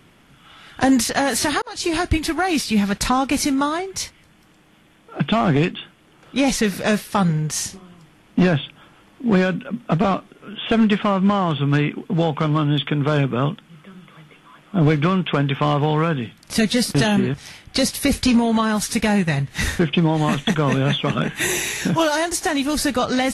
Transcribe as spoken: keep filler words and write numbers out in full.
And uh, so how much are you hoping to raise? Do you have a target in mind? A target? Yes, of, of funds. Yes. We had about seventy-five miles of me walk on this conveyor belt. And we've done twenty-five already. So just um, just fifty more miles to go then? fifty more miles to go, that's right. Well, I understand you've also got Les